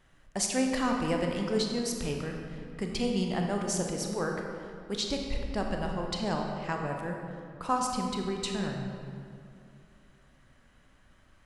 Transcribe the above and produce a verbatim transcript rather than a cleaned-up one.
A stray copy of an English newspaper containing a notice of his work, which Dick picked up in the hotel, however, caused him to return.